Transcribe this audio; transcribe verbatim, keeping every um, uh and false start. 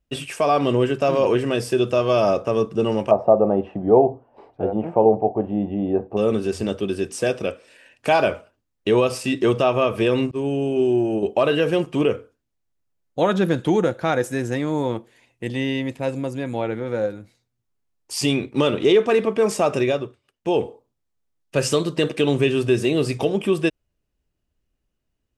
Deixa eu te falar, mano. Hoje eu tava, Hum, hoje mais cedo eu tava, tava dando uma passada na H B O. A gente certo? falou um pouco de, de planos, de assinaturas, etcétera. Cara, eu, assi, eu tava vendo Hora de Aventura. Hora de Aventura, cara, esse desenho, ele me traz umas memórias, viu, velho? Sim, mano. E aí eu parei pra pensar, tá ligado? Pô, faz tanto tempo que eu não vejo os desenhos e como que os